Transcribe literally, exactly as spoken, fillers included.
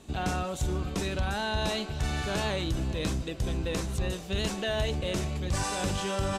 ao surtirai, cai interdependência, verdade, ele que está